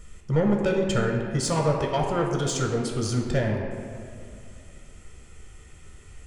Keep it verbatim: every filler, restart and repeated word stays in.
The moment that he turned, he saw that the author of the disturbance was Zhu Tang.